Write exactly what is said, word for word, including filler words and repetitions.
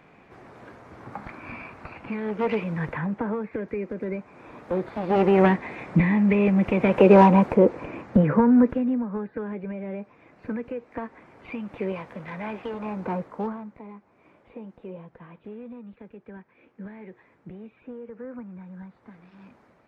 地球ぐるりの短波放送ということで、エイチジービー は南米向けだけではなく日本向けにも放送を始められ、その結果せんきゅうひゃくななじゅうねんだいこう半からせんきゅうひゃくはちじゅうねんにかけてはいわゆる ビーシーエル ブームになりましたね。